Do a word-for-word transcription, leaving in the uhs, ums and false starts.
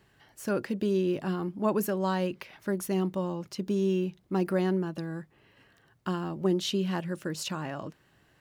So it could be, um, what was it like, for example, to be my grandmother uh, when she had her first child?